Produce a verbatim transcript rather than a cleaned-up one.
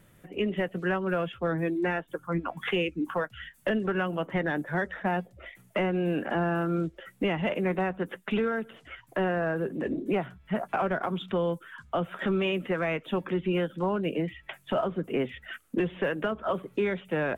Inzetten belangeloos voor hun naasten, voor hun omgeving, voor een belang wat hen aan het hart gaat. En um, ja, he, inderdaad, het kleurt uh, ja, Ouder Amstel als gemeente waar het zo plezierig wonen is, zoals het is. Dus uh, dat als eerste.